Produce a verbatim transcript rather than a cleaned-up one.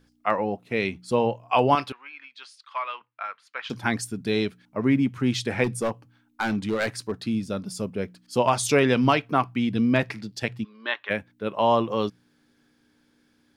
are okay. So I want to really just call out a special thanks to Dave. I really appreciate the heads up and your expertise on the subject. So Australia might not be the metal detecting mecca that all us